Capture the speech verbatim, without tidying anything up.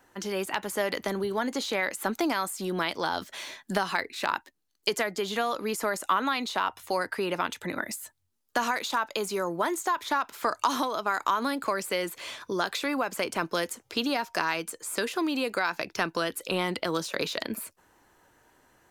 On today's episode, then we wanted to share something else you might love, The Heart Shop. It's our digital resource online shop for creative entrepreneurs. The Heart Shop is your one-stop shop for all of our online courses, luxury website templates, P D F guides, social media graphic templates, and illustrations.